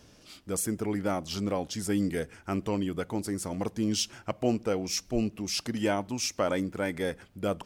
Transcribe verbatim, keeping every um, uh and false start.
Da Centralidade General de Chisainga, António da Conceição Martins aponta os pontos criados para a entrega da